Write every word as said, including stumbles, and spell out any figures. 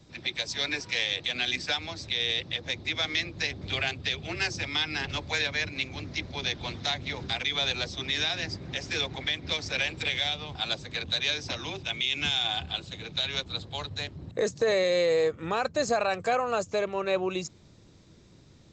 Notificaciones que, que analizamos que efectivamente durante una semana no puede haber ningún tipo de contagio arriba de las unidades. Este documento será entregado a la Secretaría de Salud, también a, al Secretario de Transporte. Este martes arrancaron las termonebulizaciones